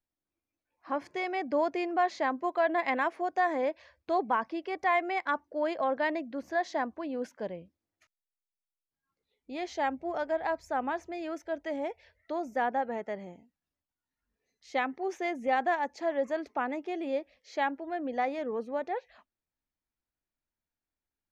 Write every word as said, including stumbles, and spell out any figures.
हफ्ते में दो तीन बार शैम्पू करना एनफ होता है, तो बाकी के टाइम में आप कोई ऑर्गेनिक दूसरा शैम्पू यूज़ करें। ये शैम्पू अगर आप समर्स में यूज़ करते हैं तो ज़्यादा बेहतर है। शैम्पू से ज़्यादा अच्छा रिजल्ट पाने के लिए शैम्पू में मिलाइए रोज़ वाटर